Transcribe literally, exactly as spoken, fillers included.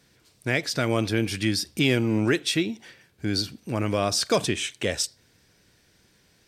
Next, I want to introduce Ian Ritchie, who's one of our Scottish guests.